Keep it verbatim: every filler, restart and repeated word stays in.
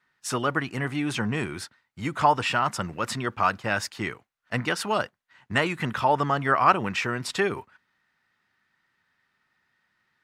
Celebrity interviews or news, you call the shots on what's in your podcast queue. And guess what? Now you can call them on your auto insurance too.